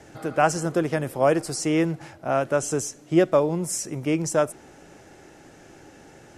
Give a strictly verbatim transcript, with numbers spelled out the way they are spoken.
Das ist natürlich eine Freude zu sehen, dass es hier bei uns im Gegensatz